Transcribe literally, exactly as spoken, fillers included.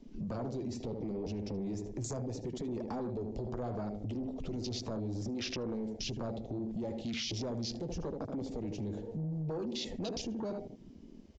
Bardzo istotną rzeczą jest zabezpieczenie albo poprawa dróg, które zostały zniszczone w przypadku jakichś zjawisk, na przykład atmosferycznych, bądź na przykład